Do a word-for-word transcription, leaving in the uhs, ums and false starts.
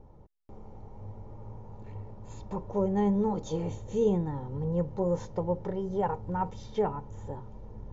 спокойной ночи афина мне было с тобой приятно общаться